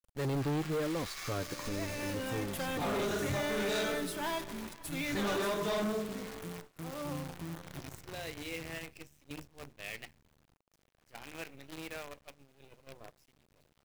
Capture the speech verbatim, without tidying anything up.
Then indeed we are lost, cried the Queen in the fool's ये है कि scenes बहुत बैड है, जानवर मिल नहीं रहा और अब मुझे लग रहा है वापसी की तरफ